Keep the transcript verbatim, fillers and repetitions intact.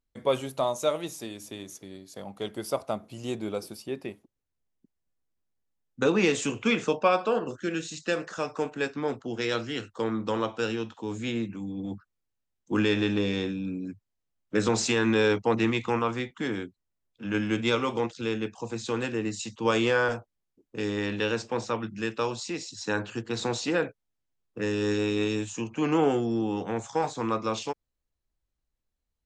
C'est pas juste un service, c'est c'est- c'est- c'est en quelque sorte un pilier de la société. Ben oui, et surtout, il faut pas attendre que le système craque complètement pour réagir, comme dans la période Covid ou, ou les, les, les, les anciennes euh, pandémies qu'on a vécues. Le, le dialogue entre les, les professionnels et les citoyens et les responsables de l'État aussi, c'est c'est un truc essentiel. Et surtout, nous, en France, on a de la chance.